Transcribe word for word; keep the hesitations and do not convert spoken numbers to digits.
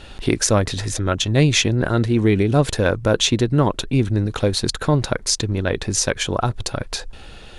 He excited his imagination and he really loved her, but she did not, even in the closest contact, stimulate his sexual appetite.